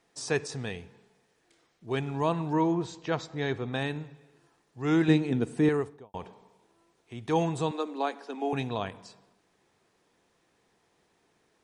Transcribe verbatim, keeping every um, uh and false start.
said to me, when one rules justly over men, ruling in the fear of God, he dawns on them like the morning light.